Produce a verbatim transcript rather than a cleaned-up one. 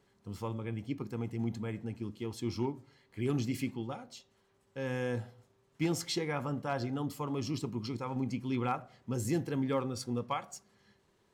Estamos a falar de uma grande equipa que também tem muito mérito naquilo que é o seu jogo, criou-nos dificuldades, uh, penso que chega à vantagem não de forma justa porque o jogo estava muito equilibrado, mas entra melhor na segunda parte,